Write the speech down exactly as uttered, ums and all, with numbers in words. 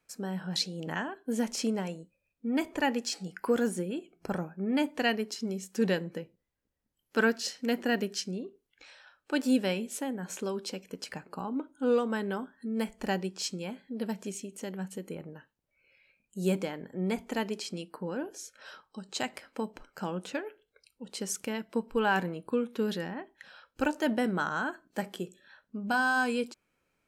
osmého října začínají netradiční kurzy pro netradiční studenty. Proč netradiční? Podívej se na slouček tečka com lomeno netradičně dva tisíce dvacet jedna. Jeden netradiční kurz o Czech pop culture, o české populární kultuře, pro tebe má taky báječný